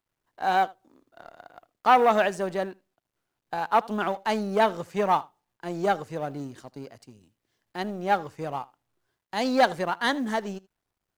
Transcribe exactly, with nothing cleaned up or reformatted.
قال الله عز وجل أطمع أن يغفر أن يغفر لي خطيئتي، أن يغفر أن يغفر أن هذه